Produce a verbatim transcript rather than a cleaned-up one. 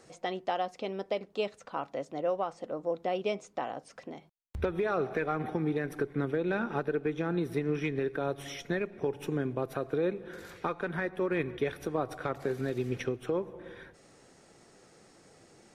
Հայաստանի տարածք են մտել կեղծ քարտեզներով, ասելով, որ դա իրենց տարածքն է։ Տվյալ տեղանքում իրենց գտնվելը Ադրբեջանի զինուժի ներկայացուցիչները փորձում են բացատրել ակնհայտորեն կեղծված քարտեզների միջոցով